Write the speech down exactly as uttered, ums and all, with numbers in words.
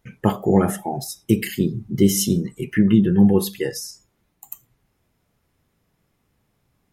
Parcourt la France, écrit, dessine et publie de nombreuses pièces.